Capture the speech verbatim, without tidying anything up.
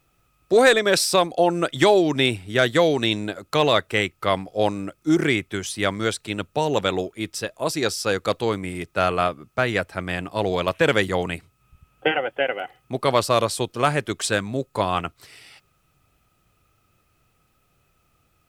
Puhelimessa on Jouni ja Jounin kalakeikka on yritys ja myöskin palvelu itse asiassa, joka toimii täällä Päijät-Hämeen alueella. Terve Jouni. Terve, terve. Mukava saada sut lähetykseen mukaan.